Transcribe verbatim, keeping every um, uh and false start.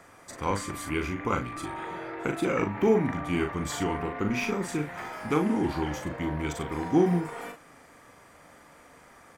остался в свежей памяти, хотя дом, где пансион тот помещался, давно уже уступил место другому,